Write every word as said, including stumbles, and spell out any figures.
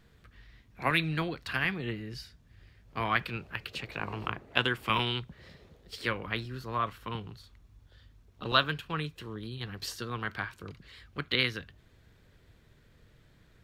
I don't even know what time it is. Oh, I can I can check it out on my other phone. Yo, I use a lot of phones. eleven twenty-three, and I'm still in my bathroom. What day is it?